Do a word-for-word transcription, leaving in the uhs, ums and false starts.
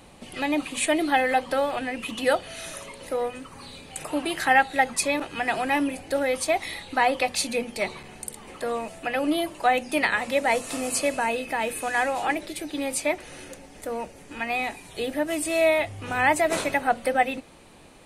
মানে ভীষণই ভালো লাগতো ওনার ভিডিও। তো খুবই খারাপ লাগছে, মানে ওনার মৃত্যু হয়েছে বাইক অ্যাক্সিডেন্টে। তো মানে উনি কয়েকদিন আগে বাইক কিনেছে, বাইক, আইফোন, আরও অনেক কিছু কিনেছে। তো মানে এইভাবে যে মারা যাবে সেটা ভাবতে পারিনি।